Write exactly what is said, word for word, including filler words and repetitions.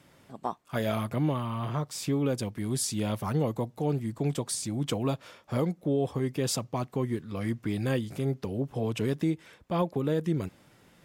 好噃。係啊，咁啊，黑超咧就表示啊，反外國干預工作小組咧，響過去嘅十八個月裏邊咧，已經搗破咗一啲，包括呢一啲民